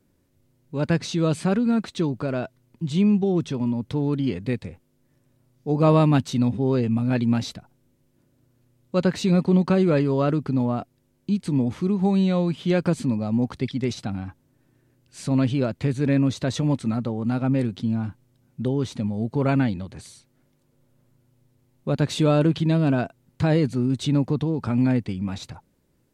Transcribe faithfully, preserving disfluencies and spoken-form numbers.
私は猿楽町から神保町の通りへ出て、小川町の方へ曲がりました。私がこの界隈を歩くのはいつも古本屋を冷やかすのが目的でしたが、その日は手連れのした書物などを眺める気がどうしても起こらないのです。私は歩きながら絶えずうちのことを考えていました。